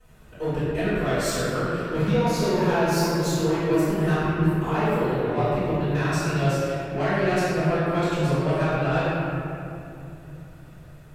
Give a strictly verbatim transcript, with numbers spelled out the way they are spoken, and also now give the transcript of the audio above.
open enterprise server, but he also has some of the story of what's been happening with iPhone. And a lot of people have been asking us, why are you asking the hard questions on what happened to iPhone?